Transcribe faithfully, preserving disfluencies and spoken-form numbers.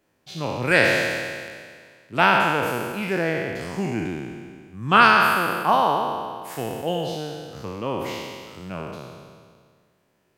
nog recht. Laten we voor iedereen het goede doen, maar vooral voor onze geloofsgenoten.